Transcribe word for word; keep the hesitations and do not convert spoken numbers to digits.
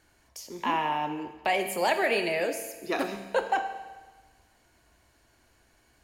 Mm-hmm. Um, but in celebrity news. Yeah.